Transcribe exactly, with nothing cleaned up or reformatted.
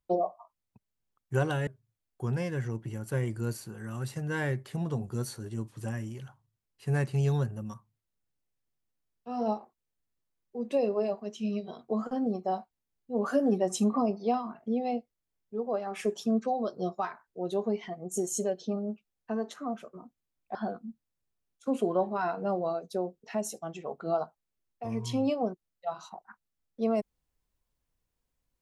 原来国内的时候比较在意歌词，然后现在听不懂歌词就不在意了。现在听英文的嘛。呃，我对我也会听英文，我和你的，我和你的情况一样啊。因为如果要是听中文的话，我就会很仔细的听他在唱什么，粗俗的话，那我就不太喜欢这首歌了。但是听哦，英文比较好啊，因为